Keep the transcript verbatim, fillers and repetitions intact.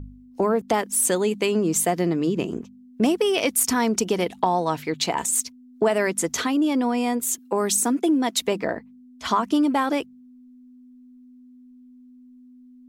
Or that silly thing you said in a meeting. Maybe it's time to get it all off your chest. Whether it's a tiny annoyance or something much bigger, talking about it